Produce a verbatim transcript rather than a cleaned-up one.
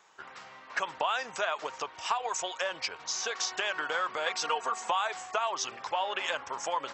Combine that with the powerful engine, six standard airbags, and over five thousand quality and performance